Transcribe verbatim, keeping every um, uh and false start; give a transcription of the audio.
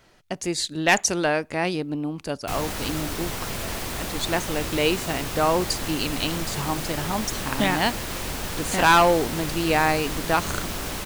Het is letterlijk, hè, je benoemt dat ook in je boek, het is letterlijk leven en dood die ineens hand in hand gaan. Ja. Hè? De vrouw ja. met wie jij de dag